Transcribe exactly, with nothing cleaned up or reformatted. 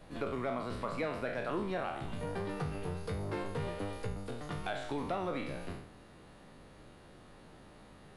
de programes especials de Catalunya Ràdio. Escoltant la vida.